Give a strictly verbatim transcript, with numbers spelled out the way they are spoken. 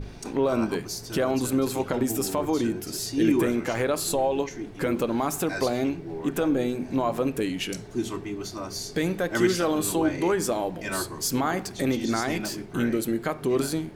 Lande, que é um dos meus vocalistas favoritos. Ele tem carreira solo, canta no Master Plan e também no Avantasia. Pentakill já lançou dois álbuns, Smite and Ignite em dois mil e quatorze